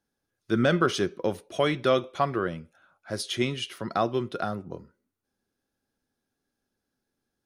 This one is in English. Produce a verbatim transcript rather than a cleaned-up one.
The membership of Poi Dog Pondering has changed from album to album.